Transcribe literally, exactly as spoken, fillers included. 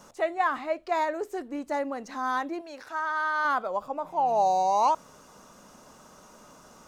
ฉันอยากให้แกรู้สึกดีใจเหมือนฉันที่มีค่าแบบว่าเขามาขอ